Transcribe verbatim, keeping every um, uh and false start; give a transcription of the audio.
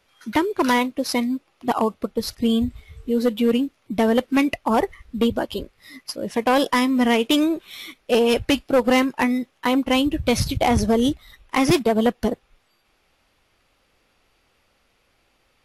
Dump command to send the output to screen used during development or debugging. So if at all I am writing a big program and I am trying to test it as well as a developer,